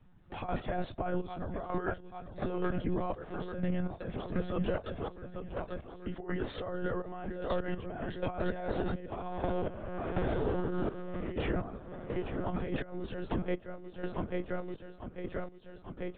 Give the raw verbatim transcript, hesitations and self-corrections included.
podcast by Lieutenant Robert. So thank you, Robert, for sending in this interesting subject. Before we get started, a reminder that Orange Matters podcast is made possible by Patreon. Patreon, on Patreon, losers, on Patreon, losers, on Patreon, losers, on Patreon, losers, on Patreon.